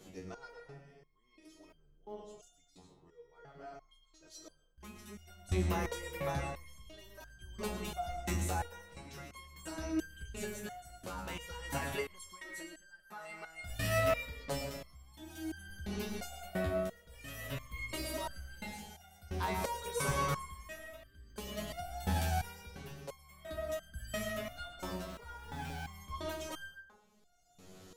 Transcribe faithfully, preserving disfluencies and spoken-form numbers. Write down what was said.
He did not. He's one of the ones who speaks in real life matters. Let's go. You might get right. You only find inside. I flip the script until I find my. I focus on.